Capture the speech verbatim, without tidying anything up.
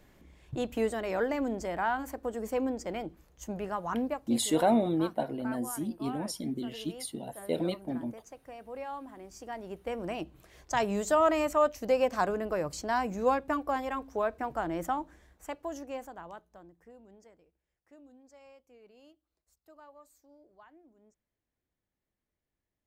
Il sera emmené par les nazis et l'ancienne Belgique sera fermée pendant tout. 자, 유전에서 주되게 다루는 거 역시나 유월 평가안이랑 구월 평가안에서 세포주기에서 나왔던 그 문제들, 그 문제들이 스투가워 수완 문제